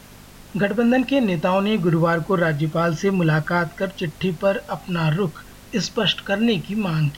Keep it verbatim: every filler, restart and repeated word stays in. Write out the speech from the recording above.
गठबंधन के नेताओं ने गुरुवार को राज्यपाल से मुलाकात कर चिट्ठी पर अपना रुख स्पष्ट करने की मांग की।